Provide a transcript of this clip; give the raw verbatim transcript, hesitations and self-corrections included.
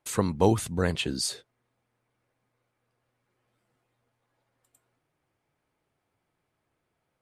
from both branches.